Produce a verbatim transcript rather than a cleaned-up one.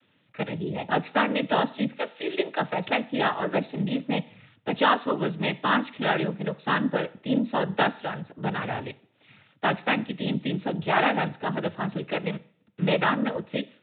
रही है। पाकिस्तान ने टॉस जीतकर फील्डिंग का फैसला किया और वेस्टइंडीज ने पचास ओवर्स में पांच खिलाड़ियों के नुकसान पर तीन सौ दस रन बना डाले। पाकिस्तान की टीम तीन सौ ग्यारह रन का हदफ हासिल करने मैदान में उतरी